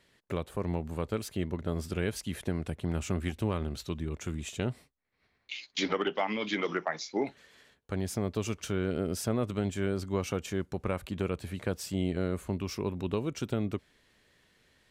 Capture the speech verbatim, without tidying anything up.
Platformy Obywatelskiej, Bogdan Zdrojewski, w tym takim naszym wirtualnym studiu oczywiście. Dzień dobry panu, dzień dobry państwu. Panie senatorze, czy Senat będzie zgłaszać poprawki do ratyfikacji Funduszu Odbudowy, czy ten do...